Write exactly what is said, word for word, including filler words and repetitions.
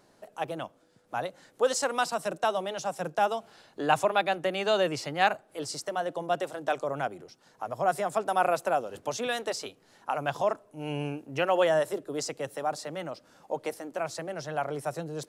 ¿A que no? ¿Vale? Puede ser más acertado o menos acertado la forma que han tenido de diseñar el sistema de combate frente al coronavirus. A lo mejor hacían falta más rastreadores, posiblemente sí. A lo mejor mmm, yo no voy a decir que hubiese que cebarse menos o que centrarse menos en la realización de